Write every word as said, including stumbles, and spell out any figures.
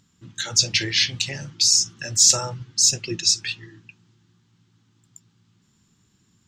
concentration camps, and some simply disappeared.